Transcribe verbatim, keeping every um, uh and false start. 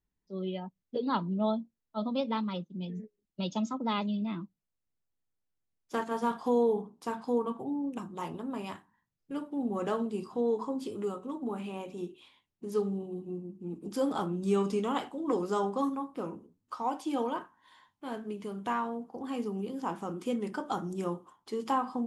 rồi uh, dưỡng ẩm thôi. Còn không biết da mày thì mày Ừ. mày chăm sóc da như thế nào? Da ta da khô, da khô nó cũng đỏng đảnh lắm mày ạ. Lúc mùa đông thì khô không chịu được, lúc mùa hè thì dùng dưỡng ẩm nhiều thì nó lại cũng đổ dầu cơ, nó kiểu khó chịu lắm. Là bình thường tao cũng hay dùng những sản phẩm thiên về cấp ẩm nhiều, chứ tao không